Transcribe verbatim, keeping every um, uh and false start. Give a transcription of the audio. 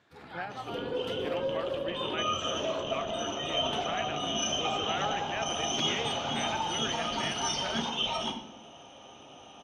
Past, you know, part of the reason my concern was doctor in China was that I already have it in the A.